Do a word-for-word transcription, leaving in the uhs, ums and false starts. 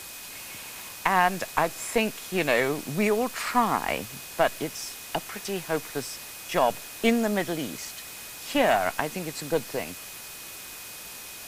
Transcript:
And I think, you know, we all try, but it's a pretty hopeless job in the Middle East. Here, I think it's a good thing.